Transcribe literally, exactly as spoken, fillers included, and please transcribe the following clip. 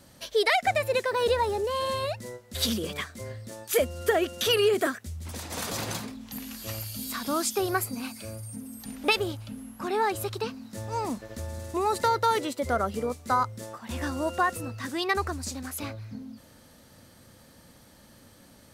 ひどいことする子がいるわよね。キリエだ、絶対キリエだ。作動していますね。レビー、これは遺跡で？うん、モンスター退治してたら拾った。これがオーパーツの類なのかもしれません。